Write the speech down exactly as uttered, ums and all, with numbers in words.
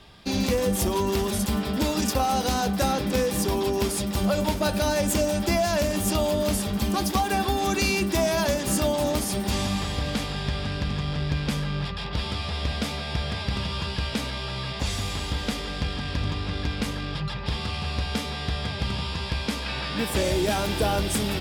Jesus, Moritz Fahrrad, das ist so's. Europakreise, der ist so's. Transport der Rudi, der ist so's. Wir feiern, tanzen,